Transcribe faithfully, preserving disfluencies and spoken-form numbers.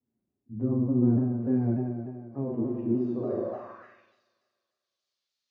Don't let that out of your sight.